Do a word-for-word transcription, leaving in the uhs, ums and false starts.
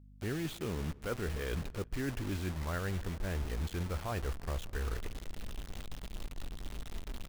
Very soon, Featherhead appeared to his admiring companions in the height of prosperity.